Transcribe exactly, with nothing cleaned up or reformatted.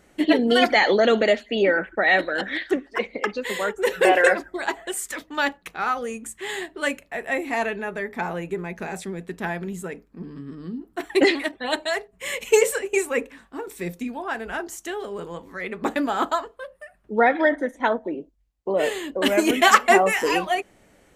You need that little bit of fear forever. It just works better. The rest of my colleagues, like I, I had another colleague in my classroom at the time, and he's like, mm-hmm. he's he's like, I'm fifty-one, and I'm still a little afraid of my mom. Reverence is healthy. Look, reverence yeah, is healthy. I like